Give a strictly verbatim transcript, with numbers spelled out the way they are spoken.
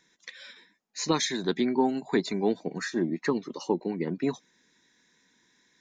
四道世子的兵功会进攻洪氏与正祖的后宫元彬。